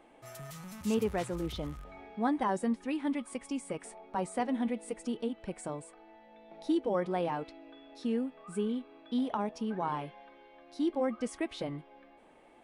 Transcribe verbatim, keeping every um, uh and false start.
Native resolution, one thousand three hundred sixty-six by seven hundred sixty-eight pixels. Keyboard layout, Q Z E R T Y. Keyboard description,